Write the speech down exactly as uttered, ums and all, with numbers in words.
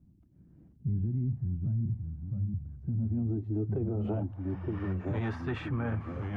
Jeżeli chcę nawiązać do tego, że jesteśmy